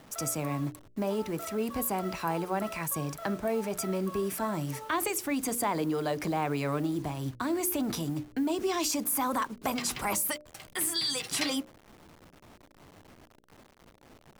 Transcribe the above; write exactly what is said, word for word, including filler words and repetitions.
serum, made with three percent hyaluronic acid and provitamin B five. As it's free to sell in your local area on eBay, I was thinking, maybe I should sell that bench press that's literally